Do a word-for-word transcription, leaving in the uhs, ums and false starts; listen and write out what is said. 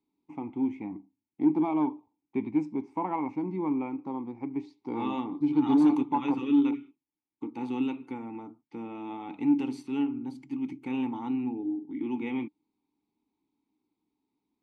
ما فهمتوش يعني. أنت بقى لو ت بتس بتتفرّج على الأفلام دي والّا أنت ما بتحبش ت آه، تشغِل أنا أصلًا دماغك كنت عايز وتفكّر؟ أقول لك كنت عايز أقول لك ما ت Interstellar ناس كتير بتتكلّم عنّه وبيقولوا جامد.